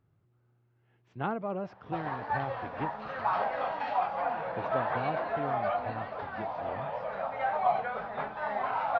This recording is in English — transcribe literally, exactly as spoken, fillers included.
It's not about us clearing the path to get to you. It's about God clearing the path to get to us.